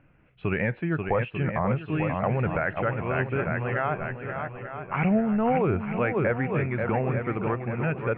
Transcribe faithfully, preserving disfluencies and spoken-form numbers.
So to answer your so question, answer honestly, question, I want to backtrack a little bit. Like, I, I don't know if like everything is going for the Brooklyn Nets. That's